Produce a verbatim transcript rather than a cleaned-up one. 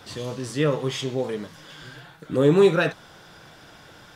Все это сделал очень вовремя. Но ему играть